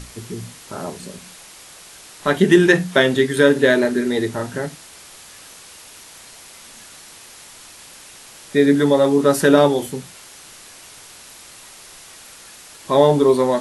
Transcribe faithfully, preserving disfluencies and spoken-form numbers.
Tamam o zaman. Hak edildi. Bence güzel bir değerlendirmeydi kanka. Dedi Bluman'a buradan selam olsun. Tamamdır o zaman.